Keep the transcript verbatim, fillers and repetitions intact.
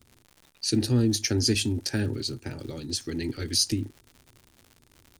Sometimes transition towers are power lines running over steep.